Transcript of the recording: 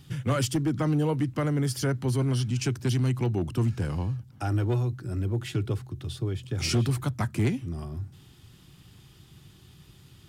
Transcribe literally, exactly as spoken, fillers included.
No a ještě by tam mělo být, pane ministře, pozor na řidiče, kteří mají klobouk, to víte, jo? A nebo, nebo kšiltovku, to jsou ještě... Kšiltovka taky? No.